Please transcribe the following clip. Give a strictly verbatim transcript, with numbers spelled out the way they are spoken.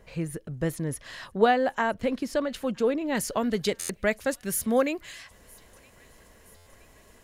his business. Well, uh, thank you so much for joining us on the Jet Set Breakfast this morning.